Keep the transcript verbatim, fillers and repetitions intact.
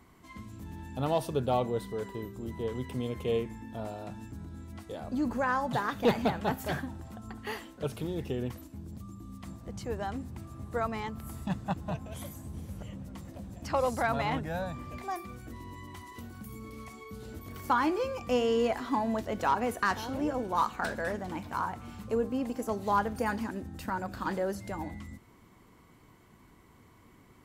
And I'm also the dog whisperer too. We get, we communicate. Uh, yeah. You growl back at him. That's that's communicating. The two of them, bromance. Total bromance. Come on. Finding a home with a dog is actually a lot harder than I thought it would be, because a lot of downtown Toronto condos don't